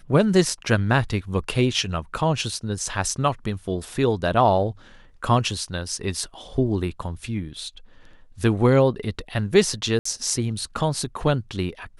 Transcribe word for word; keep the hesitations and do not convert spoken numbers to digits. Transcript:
When this dramatic vocation of consciousness has not been fulfilled at all, consciousness is wholly confused. The world it envisages seems consequently a